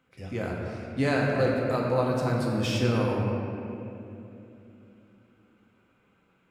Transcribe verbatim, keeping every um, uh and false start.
Yeah. Yeah. Yeah, like, a lot of times on the show